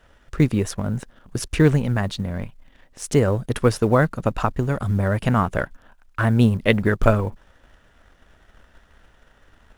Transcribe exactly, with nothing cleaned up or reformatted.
previous ones, was purely imaginary. Still, it was the work of a popular American author. I mean Edgar Poe.